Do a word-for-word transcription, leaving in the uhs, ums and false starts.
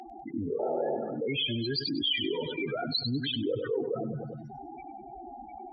United Nations is the issue of Iran's nuclear program.